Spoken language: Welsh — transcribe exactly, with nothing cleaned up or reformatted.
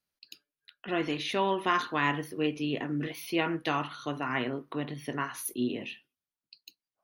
Roedd ei siôl fach werdd wedi ymrithion dorch o ddail gwyrddlas ur.